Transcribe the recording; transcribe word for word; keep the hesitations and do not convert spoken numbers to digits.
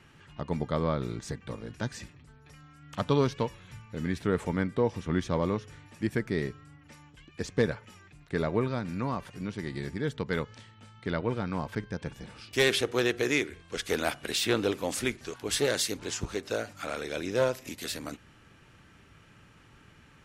ha convocado al sector del taxi. A todo esto, el ministro de Fomento, José Luis Ábalos, dice que espera que la huelga no, no sé qué quiere decir esto, pero que la huelga no afecte a terceros. ¿Qué se puede pedir? Pues que en la expresión del conflicto pues sea siempre sujeta a la legalidad y que se mantenga